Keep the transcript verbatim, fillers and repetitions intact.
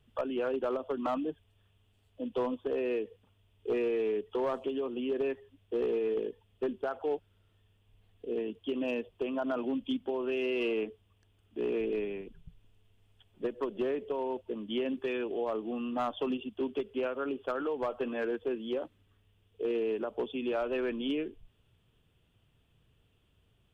municipalidad de Irala Fernández. Entonces, eh, todos aquellos líderes eh, del Chaco, eh, quienes tengan algún tipo de, de, de proyecto pendiente o alguna solicitud que quiera realizarlo, va a tener ese día eh, la posibilidad de venir